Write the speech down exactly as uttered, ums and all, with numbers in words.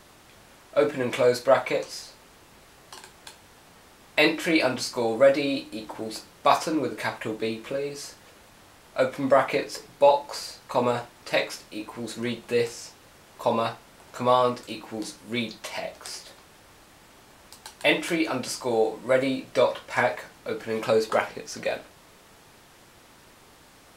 open and close brackets, entry underscore ready equals button with a capital B please, open brackets, box, comma, text equals read this, comma, command equals read text. Entry underscore ready dot pack, open and close brackets again.